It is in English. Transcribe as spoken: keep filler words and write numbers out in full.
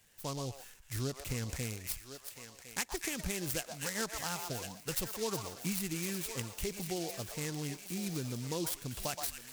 funnel drip campaigns. ActiveCampaign is that rare platform that's affordable, easy to use, and capable of handling even the most complex